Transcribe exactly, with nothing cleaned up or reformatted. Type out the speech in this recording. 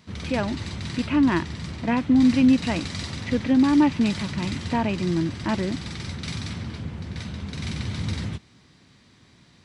थियाव बिथाङा राजमुंद्रीनिफ्राय सोद्रोमा मासिनि थाखाय जारायदोंमोन आरो